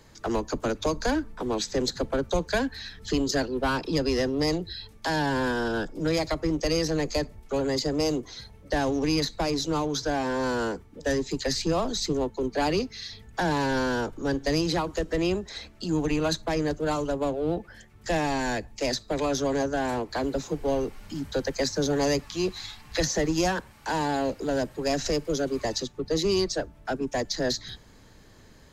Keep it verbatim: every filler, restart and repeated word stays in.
amb el que pertoca, amb els temps que pertoca, fins a arribar, i evidentment eh, no hi ha cap interès en aquest planejament d'obrir espais nous d'edificació, sinó al contrari, eh, mantenir ja el que tenim i obrir l'espai natural de Begur, que, que és per la zona del camp de futbol i tota aquesta zona d'aquí, que seria eh, la de poder fer doncs, habitatges protegits, habitatges